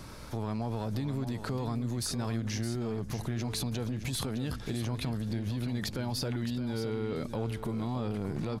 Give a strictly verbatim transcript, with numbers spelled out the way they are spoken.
pour vraiment avoir des nouveaux décors, un nouveau scénario de jeu, pour que les gens qui sont déjà venus puissent revenir et les gens qui ont envie de vivre une expérience Halloween euh, hors du commun, euh, là